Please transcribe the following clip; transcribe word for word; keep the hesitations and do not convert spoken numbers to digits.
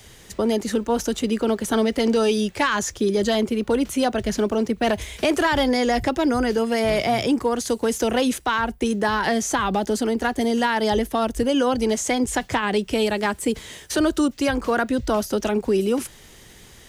Rispondenti sul posto ci dicono che stanno mettendo i caschi gli agenti di polizia perché sono pronti per entrare nel capannone dove è in corso questo rave party da eh, sabato. Sono entrate nell'area le forze dell'ordine senza cariche, i ragazzi sono tutti ancora piuttosto tranquilli.